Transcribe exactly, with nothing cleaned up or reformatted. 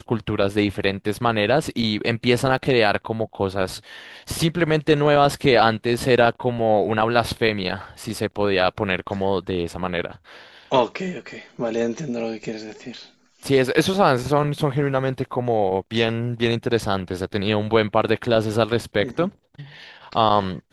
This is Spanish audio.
culturas de diferentes maneras y empiezan a crear como cosas simplemente nuevas que antes era como una blasfemia, si se podía poner como de esa manera. Ok, ok, vale, entiendo lo que quieres decir. Sí, es- esos avances son, son genuinamente como bien, bien interesantes. He tenido un buen par de clases al respecto. Ujú.